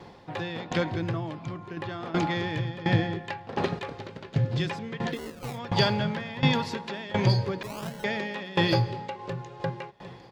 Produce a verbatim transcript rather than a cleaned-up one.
दे गगनों टूट जाएंगे, जिस मिट्टी को जन्मे उससे मुक जाएंगे।